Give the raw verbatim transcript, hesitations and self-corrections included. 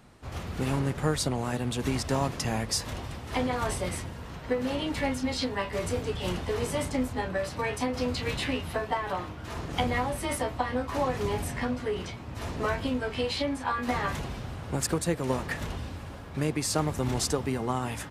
The only personal items are these dog tags. Analysis. Remaining transmission records indicate the Resistance members were attempting to retreat from battle. Analysis of final coordinates complete. Marking locations on map. Let's go take a look. Maybe some of them will still be alive.